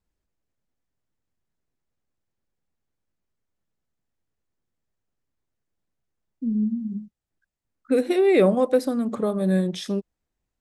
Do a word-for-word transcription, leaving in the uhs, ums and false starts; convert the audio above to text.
음. 그 해외 영업에서는 그러면은